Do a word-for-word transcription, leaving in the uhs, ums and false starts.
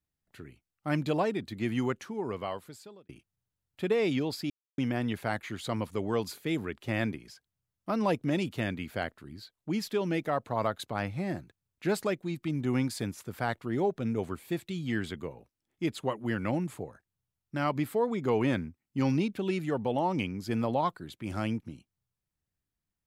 I'm delighted to give you a tour of our facility. Today you'll see we manufacture some of the world's favorite candies. Unlike many candy factories, we still make our products by hand, just like we've been doing since the factory opened over fifty years ago. It's what we're known for. Now, before we go in, you'll need to leave your belongings in the lockers behind me.